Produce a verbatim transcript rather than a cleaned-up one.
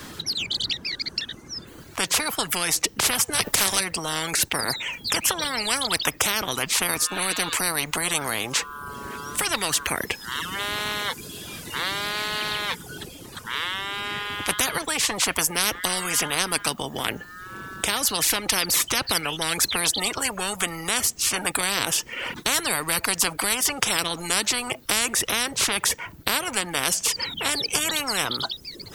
The cheerful-voiced, chestnut-colored longspur gets along well with the cattle that share its northern prairie breeding range, for the most part. But that relationship is not always an amicable one. Cows will sometimes step on the longspur's neatly woven nests in the grass, and there are records of grazing cattle nudging eggs and chicks out of the nests and eating them.